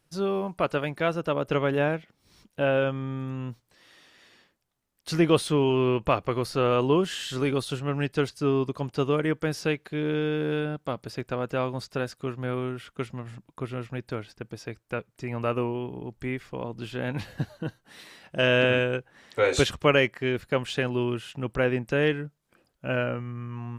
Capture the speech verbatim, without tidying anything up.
Estava em casa, estava a trabalhar. ahm, Desligou-se, o- pá, apagou-se a luz, desligou-se os meus monitores do, do computador e eu pensei que, pá, pensei que estava a ter algum stress com os meus, com os meus, com os meus monitores. Até pensei que ta- tinham dado o, o pif ou algo do género. Ah, Depois Pois. reparei que ficamos sem luz no prédio inteiro. Ahm,